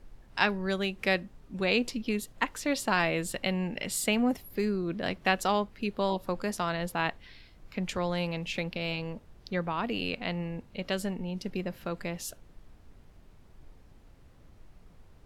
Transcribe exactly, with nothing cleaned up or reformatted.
a really good way to use exercise, and same with food. Like that's all people focus on, is that controlling and shrinking your body, and it doesn't need to be the focus.